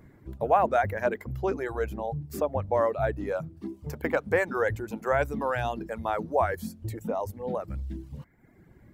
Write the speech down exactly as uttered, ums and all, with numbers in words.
A while back, I had a completely original, somewhat borrowed idea to pick up band directors and drive them around in my wife's two thousand eleven.